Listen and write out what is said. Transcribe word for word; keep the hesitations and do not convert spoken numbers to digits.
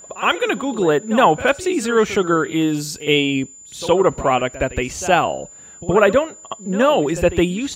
I'm going to Google it. No, Pepsi Zero Sugar is a soda product that they sell. But what I don't know is that they used